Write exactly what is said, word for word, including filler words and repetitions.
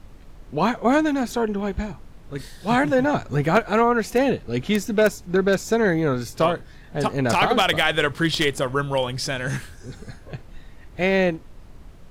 Why why are they not starting Dwight Powell? Like, why are they not? Like, I, I don't understand it. Like, he's the best, their best center, you know, to start. Well, and, and talk about spot. a guy that appreciates a rim rolling center. And